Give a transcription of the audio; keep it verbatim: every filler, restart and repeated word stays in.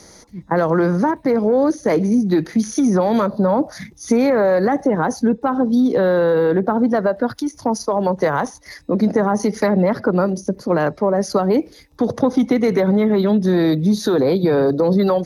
Alors le Vapéro, ça existe depuis six ans maintenant. C'est euh, la terrasse, le parvis, euh, le parvis de la vapeur qui se transforme en terrasse. Donc une terrasse éphémère comme même pour la pour la soirée, pour profiter des derniers rayons de, du soleil euh, dans une ambiance